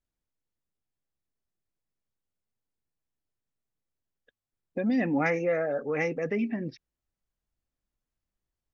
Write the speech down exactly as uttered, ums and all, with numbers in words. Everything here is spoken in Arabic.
تمام. وهي وهيبقى دايما